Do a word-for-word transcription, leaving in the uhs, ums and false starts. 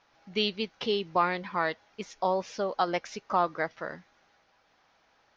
David K. Barnhart is also a lexicographer.